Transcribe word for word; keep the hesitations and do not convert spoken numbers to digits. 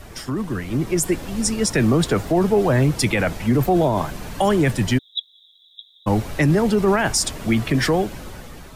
TruGreen is the easiest and most affordable way to get a beautiful lawn. All you have to do, and they'll do the rest. Weed control,